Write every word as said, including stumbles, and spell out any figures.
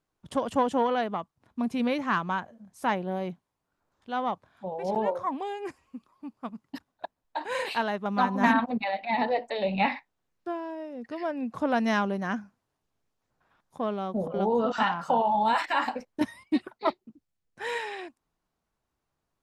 โชว์โชว์โชว์เลยแบบบางทีไม่ถามอะใส่เลยแล้วแบบไม่ใช่เรื่องของมึง อะไรประมาณนั้นน้ำเหมือนกันแล้วเนี่ยถ้าเกิดเจออย่างเงี้ยใช่ก็มันคนละแนวเลยนะคนละโหคนละขั้วค่ะ ฮาร์ดคอร์มาก